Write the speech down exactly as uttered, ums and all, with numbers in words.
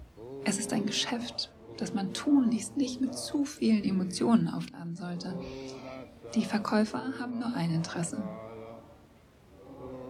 Es ist ein Geschäft, das man tunlichst nicht mit zu vielen Emotionen aufladen sollte. Die Verkäufer haben nur ein Interesse: